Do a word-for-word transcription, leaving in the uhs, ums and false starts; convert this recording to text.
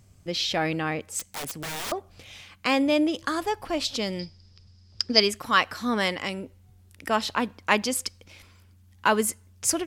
the show notes as well. And then the other question that is quite common, and gosh, I I just, I was sort of